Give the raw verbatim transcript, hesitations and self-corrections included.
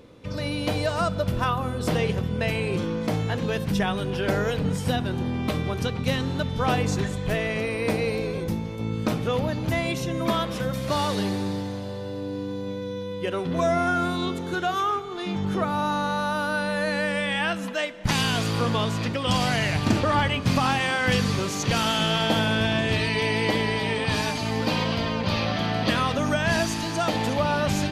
Of the powers they have made, and with Challenger and Seven, once again the price is paid. Though a nation watch her falling, yet a world could only cry as they pass from us to glory, riding fire in the sky. Now the rest is up to us.